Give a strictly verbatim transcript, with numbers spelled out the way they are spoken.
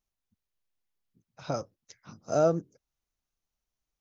हाँ। अम,